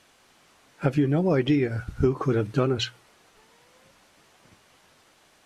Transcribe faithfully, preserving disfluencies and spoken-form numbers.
Have you no idea who could have done it?